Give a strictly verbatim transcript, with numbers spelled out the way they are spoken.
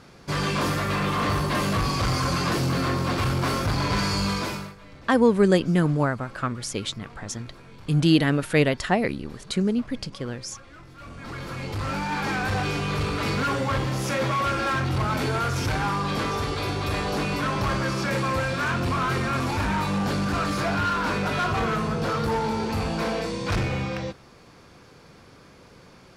I will relate no more of our conversation at present. Indeed, I'm afraid I tire you with too many particulars.